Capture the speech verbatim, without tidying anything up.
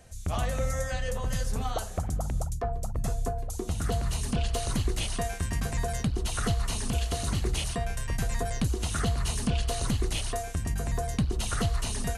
Are you ready for this one?